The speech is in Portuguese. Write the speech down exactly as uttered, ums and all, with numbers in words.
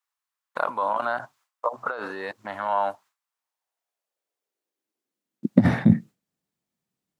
Tá bom, né? Foi um prazer, meu irmão.